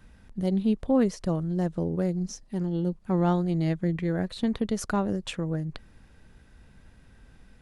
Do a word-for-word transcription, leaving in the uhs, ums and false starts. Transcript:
Then he poised on level wings and looked around in every direction to discover the truant.